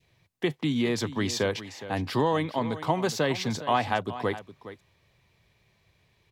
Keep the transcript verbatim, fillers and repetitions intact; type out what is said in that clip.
fifty years of research and drawing on the conversations I had with great